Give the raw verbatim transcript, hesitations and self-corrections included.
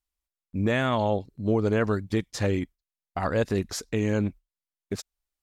now more than ever dictate our ethics. And it's